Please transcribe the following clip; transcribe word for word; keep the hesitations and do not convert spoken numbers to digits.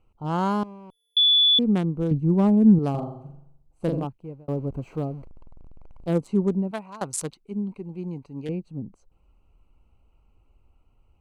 Ah, remember you are in love, said Machiavelli with a shrug, else you would never have such inconvenient engagements.